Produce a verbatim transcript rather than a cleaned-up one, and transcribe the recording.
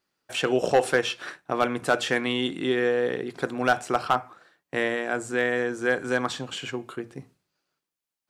יאפשרו חופש, אבל מצד שני יקדמו להצלחה. אז זה, זה מה שאני חושב שהוא קריטי.